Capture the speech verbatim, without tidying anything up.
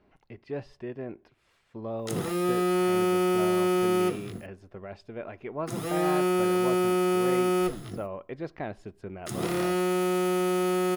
it just didn't flow as well to me as the rest of it. Like, it wasn't bad, but it wasn't great. So it just kind of sits in that little